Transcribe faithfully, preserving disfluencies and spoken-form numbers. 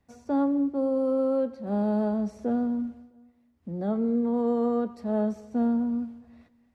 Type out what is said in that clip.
Sambuddhassa, Namo Tassa,